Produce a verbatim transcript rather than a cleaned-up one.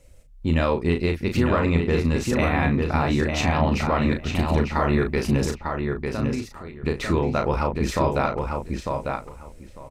You know, if, if you're you know, running a business you're and business uh, you're challenged running a particular part of your business, part of your business, the tool that will help you solve that will help you solve that will help you solve.